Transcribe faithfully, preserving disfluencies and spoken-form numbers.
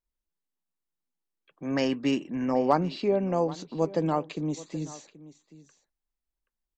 Maybe no one here knows what an alchemist is.